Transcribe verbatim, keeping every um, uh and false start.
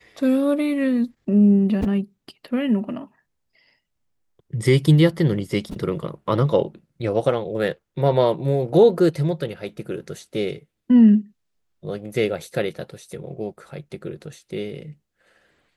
取られるんじゃないっけ？取られるのかな？税金でやってんのに税金取るんかなあ、なんか、いや、わからん。ごめん。まあまあ、もうごおく手元に入ってくるとして、うん。税が引かれたとしてもごおく入ってくるとして、